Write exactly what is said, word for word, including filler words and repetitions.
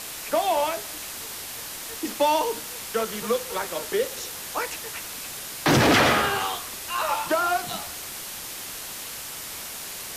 Go on. He's bald. Does he look like a bitch? What? Does